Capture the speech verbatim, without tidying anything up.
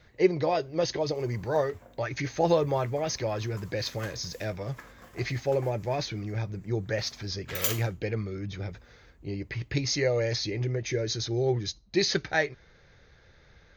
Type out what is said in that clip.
Even guys, most guys don't want to be broke. Like, if you follow my advice, guys, you have the best finances ever. If you follow my advice, women, you have the, your best physique. You know? You have better moods. You have, you know, your P C O S, your endometriosis will all just dissipate.